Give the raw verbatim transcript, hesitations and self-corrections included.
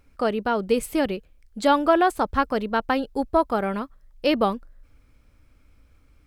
କରିବା ଉଦ୍ଦେଶ୍ୟରେ ଜଙ୍ଗଲ ସଫା କରିବା ପାଇଁ ଉପକରଣ ଏବଂ